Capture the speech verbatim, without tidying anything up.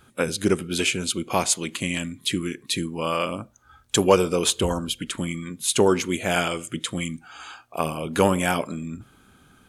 as good of a position as we possibly can to to uh, to weather those storms between storage we have, between uh, going out and